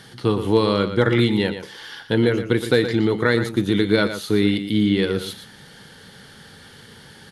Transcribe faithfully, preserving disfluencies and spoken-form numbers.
в Берлине между представителями украинской делегации и